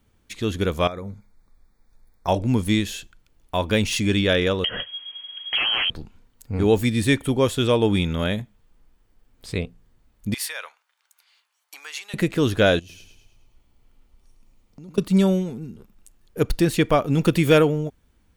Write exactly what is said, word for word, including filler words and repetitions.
que eles gravaram, alguma vez alguém chegaria a ela? Hum. Eu ouvi dizer que tu gostas de Halloween, não é? Sim. Disseram. Imagina que aqueles gajos nunca tinham apetência para, nunca tiveram